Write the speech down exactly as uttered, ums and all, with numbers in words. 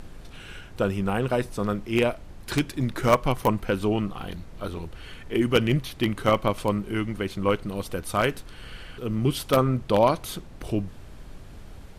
dann hineinreißt, sondern er tritt in Körper von Personen ein. Also er übernimmt den Körper von irgendwelchen Leuten aus der Zeit, muss dann dort probieren,